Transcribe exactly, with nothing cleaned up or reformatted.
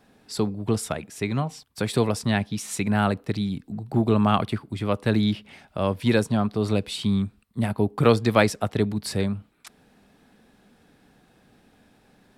jsou Google Signals, což jsou vlastně nějaký signály, který Google má o těch uživatelích. Výrazně vám to zlepší nějakou cross-device atribuci.